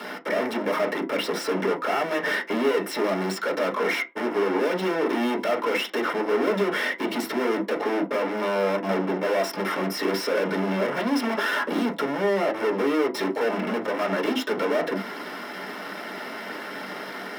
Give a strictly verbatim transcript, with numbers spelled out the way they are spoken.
справді багатий, перш за все, білками, є ціла низка також вуглеводів, і також тих вуглеводів, які створюють таку певну, мовби, балансну функцію всередині організму, і тому гриби цілком непогана річ додавати